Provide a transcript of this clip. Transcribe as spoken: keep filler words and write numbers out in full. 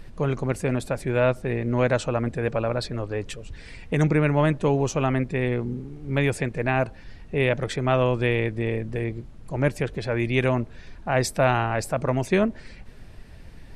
con el comercio de nuestra ciudad eh, no era solamente de palabras, sino de hechos. En un primer momento hubo solamente medio centenar eh, aproximado de, de, de comercios que se adhirieron a esta, a esta promoción.